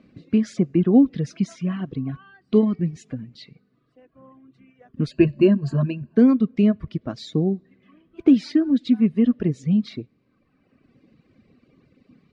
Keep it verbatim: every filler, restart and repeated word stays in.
perceber outras que se abrem a todo instante. Nos perdemos lamentando o tempo que passou e deixamos de viver o presente.